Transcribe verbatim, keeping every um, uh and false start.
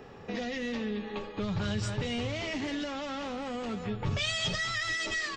तो हंसते हैं लोग।